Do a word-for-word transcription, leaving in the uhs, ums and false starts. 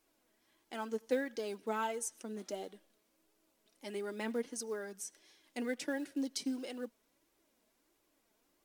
and on the third day rise from the dead." And they remembered his words and returned from the tomb and reported